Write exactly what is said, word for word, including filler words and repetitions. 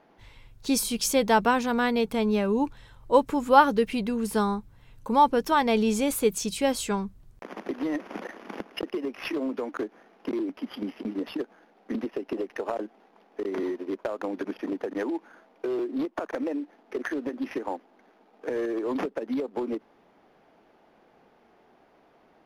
qui succède à Benjamin Netanyahou au pouvoir depuis douze ans. Comment peut-on analyser cette situation? Eh bien, cette élection, donc, qui, qui signifie bien sûr une défaite électorale et le départ donc, de M. Netanyahou, euh, n'est pas quand même quelque chose d'indifférent. Euh, on ne peut pas dire bon